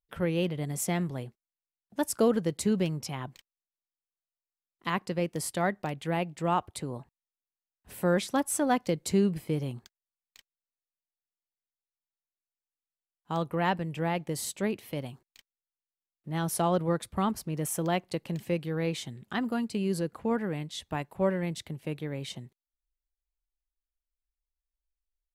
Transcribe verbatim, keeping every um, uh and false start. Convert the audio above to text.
created in assembly. Let's go to the Tubing tab. Activate the Start by Drag-Drop tool. First, let's select a tube fitting. I'll grab and drag this straight fitting. Now SOLIDWORKS prompts me to select a configuration. I'm going to use a quarter inch by quarter inch configuration.